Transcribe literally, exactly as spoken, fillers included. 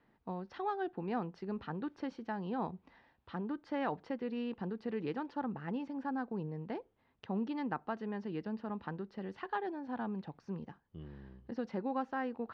어, 상황을 보면 지금 반도체 시장이요. 반도체 업체들이 반도체를 예전처럼 많이 생산하고 있는데 경기는 나빠지면서 예전처럼 반도체를 사가려는 사람은 적습니다. 음. 그래서 재고가 쌓이고